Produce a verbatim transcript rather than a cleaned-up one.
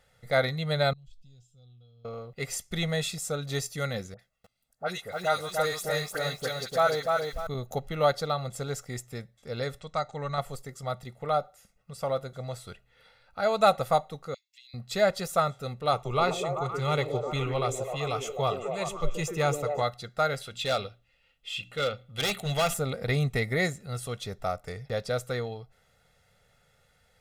pe care nimeni nu știe să-l exprime și să-l gestioneze. Adică, adică cazul ăsta este, este în cercetare, copilul acela am înțeles că este elev, tot acolo n-a fost exmatriculat, nu s-au luat încă măsuri. Ai odată faptul că prin ceea ce s-a întâmplat, tu lași în continuare copilul ăla să fie la școală, mergi pe chestia asta cu acceptare socială și că vrei cumva să-l reintegrezi în societate, și aceasta e o